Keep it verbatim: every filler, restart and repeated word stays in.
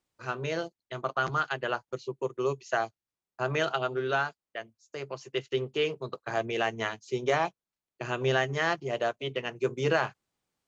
hamil, yang pertama adalah bersyukur dulu bisa hamil, alhamdulillah, dan stay positive thinking untuk kehamilannya. Sehingga kehamilannya dihadapi dengan gembira.